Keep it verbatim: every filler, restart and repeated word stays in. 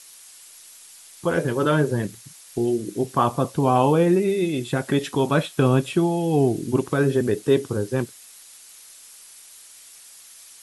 Por exemplo, vou dar um exemplo. O, o Papa atual, ele já criticou bastante o grupo L G B T, por exemplo.